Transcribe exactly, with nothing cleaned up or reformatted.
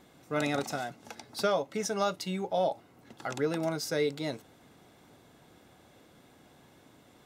running out of time. So, peace and love to you all. I really want to say again,